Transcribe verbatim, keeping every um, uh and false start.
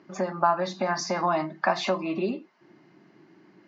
zen babespean zegoen Khaxoggiri,